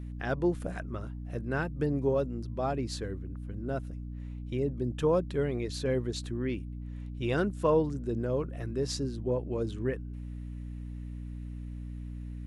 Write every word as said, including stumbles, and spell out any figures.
Abu Fatma had not been Gordon's body servant for nothing. He had been taught during his service to read. He unfolded the note, and this is what was written.